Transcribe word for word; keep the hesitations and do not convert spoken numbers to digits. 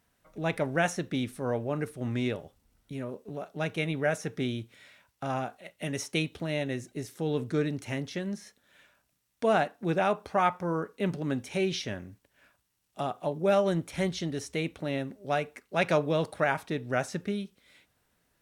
like a recipe for a wonderful meal. You know, l- like any recipe, uh, an estate plan is is full of good intentions, but without proper implementation, uh, a well-intentioned estate plan, like like a well-crafted recipe,